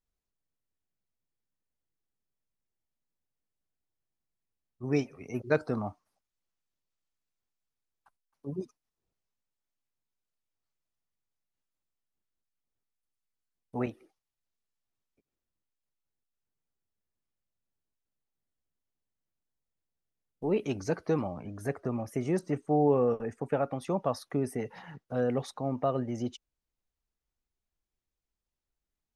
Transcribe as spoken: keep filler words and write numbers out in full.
Oui, oui, exactement. Oui. Oui. Oui, exactement, exactement. C'est juste, il faut, heu, il faut faire attention parce que c'est, heu, lorsqu'on parle des études